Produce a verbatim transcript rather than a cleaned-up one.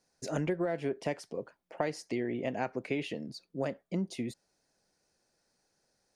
His undergraduate textbook, "Price Theory and Applications", went into